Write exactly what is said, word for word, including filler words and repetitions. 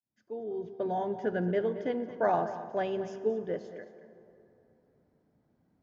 Schools belong to the Middleton Cross Plains School District.